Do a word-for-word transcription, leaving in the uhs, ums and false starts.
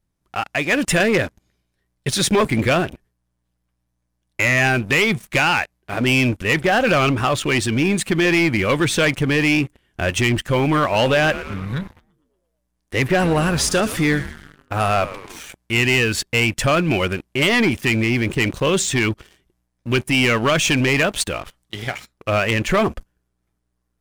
I, I got to tell you, it's a smoking gun. And they've got, I mean, they've got it on them. House Ways and Means Committee, the Oversight Committee, uh, James Comer, all that. Mm-hmm. They've got a lot of stuff here. Uh, it is a ton more than anything they even came close to with the uh, Russian made-up stuff. Yeah. Uh, and Trump.